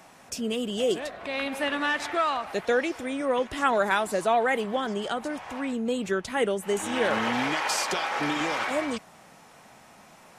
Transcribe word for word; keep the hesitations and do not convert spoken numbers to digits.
nineteen eighty-eight. Game, set, a match, Croft. The thirty-three-year-old powerhouse has already won the other three major titles this year. Next stop, New York. And the